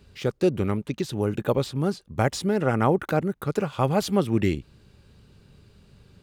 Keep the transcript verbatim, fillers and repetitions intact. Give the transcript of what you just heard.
شیٚتھ تہٕ دُنمتھ کِس ورلڈ کپس منٛز بیٹسمین رن آؤٹ کرنہٕ خٲطرٕ ہوہَس منٛز وُڈییہِ ۔